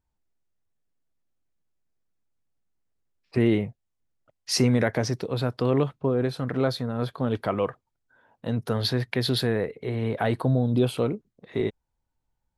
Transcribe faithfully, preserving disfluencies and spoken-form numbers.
Sí, sí, mira, casi, to- o sea, todos los poderes son relacionados con el calor. Entonces, ¿qué sucede? Eh, hay como un dios sol.